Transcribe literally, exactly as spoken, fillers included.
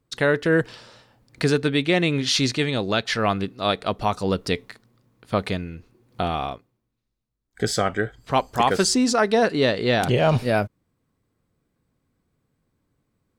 character, because at the beginning she's giving a lecture on the like apocalyptic fucking uh Cassandra pro- prophecies, I guess. Yeah, yeah, yeah, yeah.